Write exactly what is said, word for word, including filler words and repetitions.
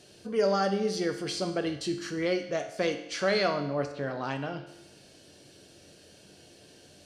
It would be a lot easier for somebody to create that fake trail in North Carolina